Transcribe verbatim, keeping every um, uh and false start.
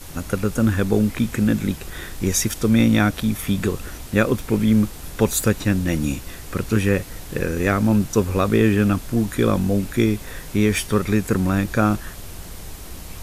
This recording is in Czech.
na tenhle ten hebounký knedlík, jestli v tom je nějaký fígl. Já odpovím, v podstatě není, protože já mám to v hlavě, že na půl kila mouky je čtvrt litr mléka,